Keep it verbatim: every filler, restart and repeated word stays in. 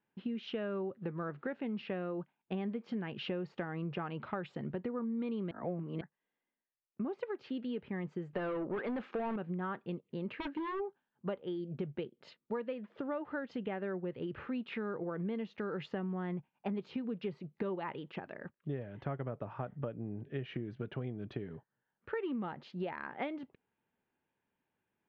Hughes Show, The Merv Griffin Show, and The Tonight Show starring Johnny Carson, but there were many more. Most of her T V appearances, though, were in the form of not an interview, but a debate, where they'd throw her together with a preacher or a minister or someone, and the two would just go at each other. Yeah, talk about the hot button issues between the two. Pretty much, yeah. And